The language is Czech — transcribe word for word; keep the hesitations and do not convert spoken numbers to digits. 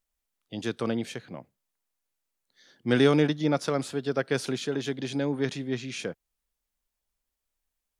Jenže to není všechno. Miliony lidí na celém světě také slyšeli, že když neuvěří v Ježíše,